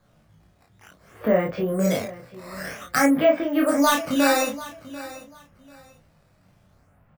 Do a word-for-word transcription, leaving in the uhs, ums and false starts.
thirty minutes. I'm guessing you would like to know